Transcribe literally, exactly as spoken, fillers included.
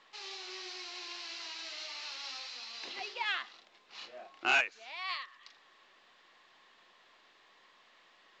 Nice. Yeah.